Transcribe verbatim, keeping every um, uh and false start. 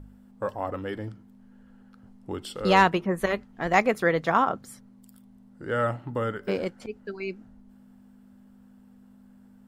or automating. Which uh, yeah, because that uh, that gets rid of jobs. Yeah, but it, it takes away.